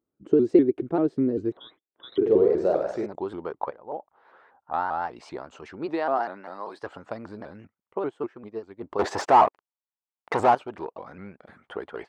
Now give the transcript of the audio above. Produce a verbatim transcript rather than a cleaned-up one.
So to say the comparison is the is a thing that goes about quite a lot. Uh, you see it on social media and, and all these different things, and, and probably social media is a good place to start, because that's what in twenty twenty-three